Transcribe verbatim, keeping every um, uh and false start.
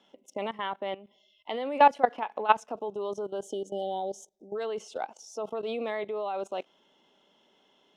It's going to happen. And then we got to our ca- last couple duels of the season, and I was really stressed. So for the You Marry duel, I was like,